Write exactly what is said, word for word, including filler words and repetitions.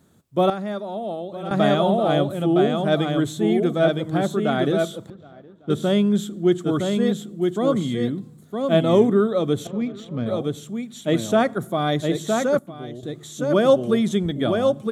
But I have all and abound, I am full, having received of Epaphroditus the things which were sent from you, an odor of a sweet smell, of a sweet smell, a sacrifice, a sacrifice, well pleasing to God.